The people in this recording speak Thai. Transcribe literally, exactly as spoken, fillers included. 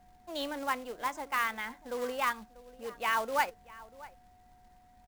นี้มันวันหยุดราชการนะรู้หรือยังหยุดยาวด้วย